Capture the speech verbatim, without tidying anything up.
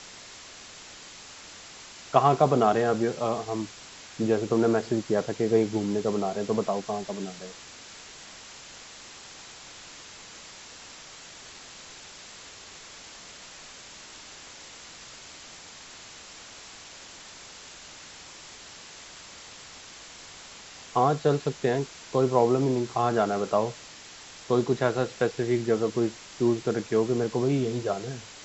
कहाँ का बना रहे हैं अभी अ, हम? जैसे तुमने मैसेज किया था कि कहीं घूमने का बना रहे हैं, तो बताओ कहाँ का बना रहे हैं। हाँ चल सकते हैं, कोई प्रॉब्लम ही नहीं। कहाँ जाना है बताओ? कोई कुछ ऐसा स्पेसिफिक जगह कोई चूज कर रखी हो कि मेरे को भाई यहीं जाना है?